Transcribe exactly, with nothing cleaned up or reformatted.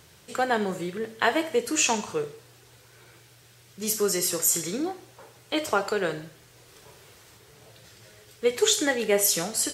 icône amovible avec des touches en creux, disposées sur six lignes et trois colonnes. Les touches de navigation se